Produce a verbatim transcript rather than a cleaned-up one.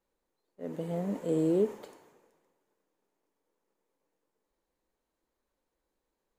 seven, eight,